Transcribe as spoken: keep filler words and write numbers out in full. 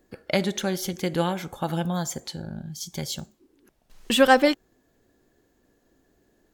Aide-toi le ciel t'aidera, je crois vraiment à cette euh, citation. Je rappelle